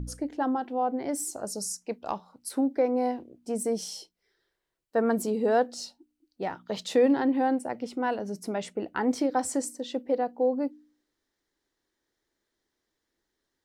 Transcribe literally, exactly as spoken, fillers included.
ausgeklammert worden ist. Also es gibt auch Zugänge, die sich, wenn man sie hört, ja, recht schön anhören, sage ich mal. Also zum Beispiel antirassistische Pädagogik.